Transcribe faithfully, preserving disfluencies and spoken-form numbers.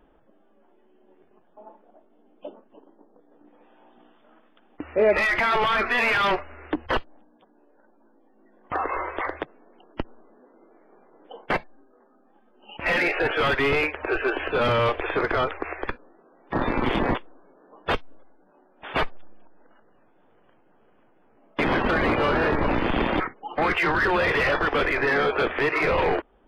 Hey, I got a live video. Eddie six R D, this is uh, Pacificon. Go ahead. Would you relay to everybody there the video